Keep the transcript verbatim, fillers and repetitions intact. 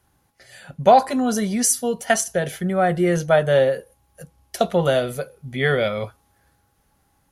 Balkan was a useful testbed for new ideas by the Tupolev Bureau.